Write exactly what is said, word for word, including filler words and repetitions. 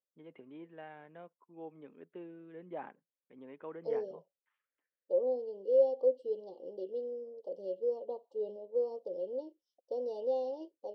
Nhân vật thiếu nhi là nó gồm những cái từ đơn giản, với những cái câu đơn giản, đúng Ừ. không? Đúng rồi, những cái câu chuyện ngắn để mình có thể vừa đọc truyện và vừa học tiếng Anh ấy, cho nhẹ nhàng ấy. Tại